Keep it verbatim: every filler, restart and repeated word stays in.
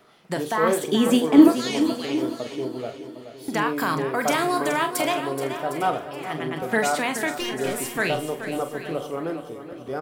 The fast, easy, and dot com or download their app today. First transfer fee is free.